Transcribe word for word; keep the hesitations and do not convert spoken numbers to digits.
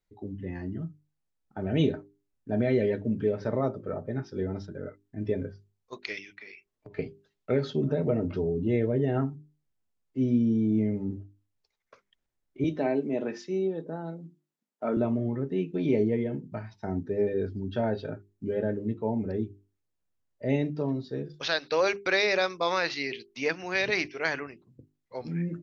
cumpleaños a mi amiga. La amiga ya había cumplido hace rato, pero apenas se lo iban a celebrar, ¿entiendes? Ok, ok. Ok, resulta, bueno, yo llego allá y, y tal, me recibe, tal, hablamos un ratico y ahí habían bastantes muchachas, yo era el único hombre ahí. Entonces, O sea, en todo el pre eran, vamos a decir, diez mujeres y tú eras el único hombre. mm,